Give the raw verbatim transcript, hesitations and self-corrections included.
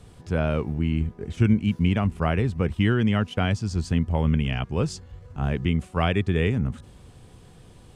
Uh, we shouldn't eat meat on Fridays, but here in the Archdiocese of Saint Paul in Minneapolis, uh, it being Friday today and the